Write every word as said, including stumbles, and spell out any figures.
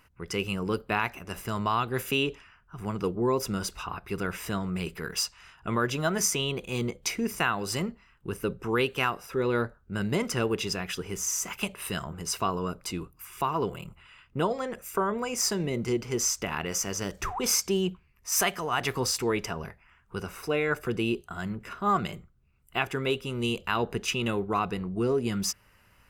We're taking a look back at the filmography of one of the world's most popular filmmakers, emerging on the scene in two thousand with the breakout thriller Memento, which is actually his second film, his follow-up to Following. Nolan firmly cemented his status as a twisty, psychological storyteller with a flair for the uncommon. After making the Al Pacino Robin Williams